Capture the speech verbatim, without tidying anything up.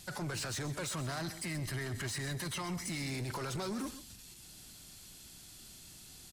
la conversación personal entre el presidente Trump y Nicolás Maduro?